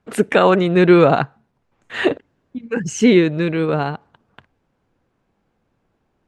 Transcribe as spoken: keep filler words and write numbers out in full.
顔に塗るわ。今シーユ塗るわ。